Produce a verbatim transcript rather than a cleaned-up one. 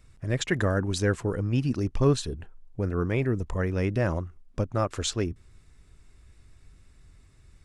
An extra guard was therefore immediately posted when the remainder of the party lay down, but not for sleep.